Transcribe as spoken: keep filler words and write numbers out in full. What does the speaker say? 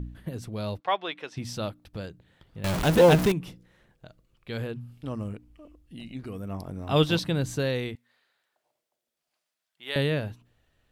as well. Probably because he sucked, but you know, I, th- well, I think. Uh, go ahead. No, no, you, you go. Then I'll. And I'll I was just gonna say. Yeah, yeah.